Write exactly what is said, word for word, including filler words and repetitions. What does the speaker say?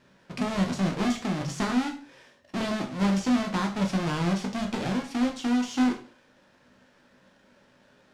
kan man sådan undskylde det samme, men hvor det simpelthen bare bliver for meget, fordi det er jo fireogtyve syv.